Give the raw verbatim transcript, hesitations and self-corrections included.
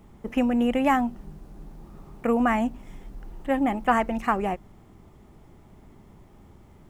หรือพิมพ์วันนี้หรือยังรู้ไหมเรื่องนั้นกลายเป็นข่าวใหญ่